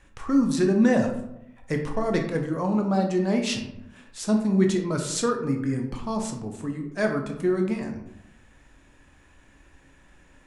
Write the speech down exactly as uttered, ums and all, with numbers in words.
proves it a myth, a product of your own imagination, something which it must certainly be impossible for you ever to fear again.